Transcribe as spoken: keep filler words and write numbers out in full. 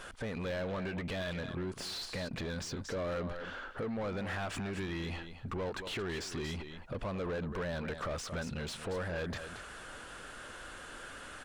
Faintly I wondered again at Ruth's scantiness of garb. Her more than half nudity dwelt curiously upon the red brand across Ventnor's forehead.